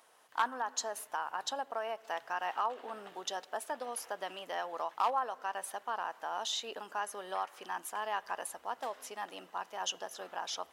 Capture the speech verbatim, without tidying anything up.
Anul acesta, acele proiecte care au un buget peste două sute de mii de euro au alocare separată și, în cazul lor, finanțarea care se poate obține din partea județului Brașov